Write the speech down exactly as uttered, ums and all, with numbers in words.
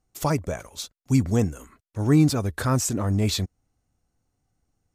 Fight battles. We win them. Marines are the constant our nation...